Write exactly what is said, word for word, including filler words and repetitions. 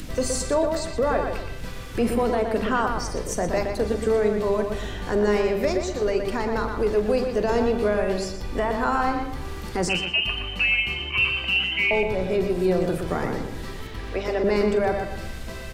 The stalks broke before they could harvest it, so back to the drawing board, and they eventually came up with a wheat that only grows that high, has all the heavy yield of grain. We had a man do our